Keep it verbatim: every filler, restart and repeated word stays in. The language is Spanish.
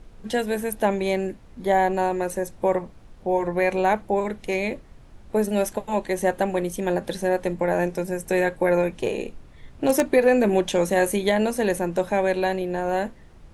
Muchas veces también ya nada más es por, por verla porque pues no es como que sea tan buenísima la tercera temporada, entonces estoy de acuerdo en que no se pierden de mucho, o sea, si ya no se les antoja verla ni nada,